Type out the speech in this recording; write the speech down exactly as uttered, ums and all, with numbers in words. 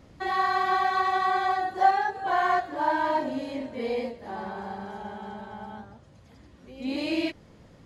Tempat lahir beta.